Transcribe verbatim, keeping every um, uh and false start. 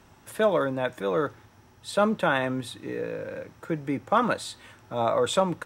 filler, and that filler sometimes uh, could be pumice uh, or some